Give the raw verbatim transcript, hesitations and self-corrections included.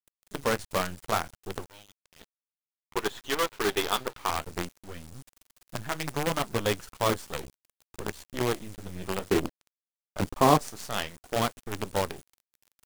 the breastbone flat with a rolling pin. Put a skewer through the underpart of each wing, and having drawn up the legs closely, put a skewer into the middle of each, and pass the same quite through the body.